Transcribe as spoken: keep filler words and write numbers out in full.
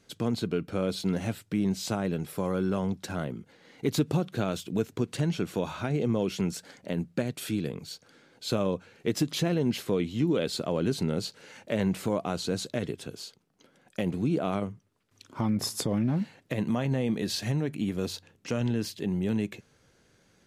responsible person have been silent for a long time. It's a podcast with potential for high emotions and bad feelings. So it's a challenge for you as our listeners and for us as editors. And we are Hans Zollner. And my name is Henrik Evers, journalist in Munich.